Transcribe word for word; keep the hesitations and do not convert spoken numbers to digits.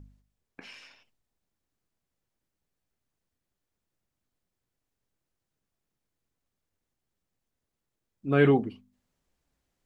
نيروبي.